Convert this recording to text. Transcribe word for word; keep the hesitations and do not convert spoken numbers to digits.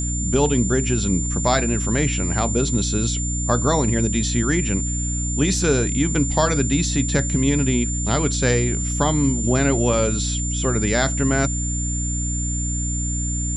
building bridges and providing information on how businesses are growing here in the D C region. Lisa, you've been part of the D C tech community, I would say, from when it was sort of the aftermath.